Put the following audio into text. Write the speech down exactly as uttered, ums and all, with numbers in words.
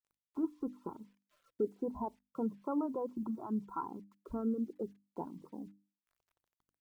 This success, which should have consolidated the empire, determined its downfall.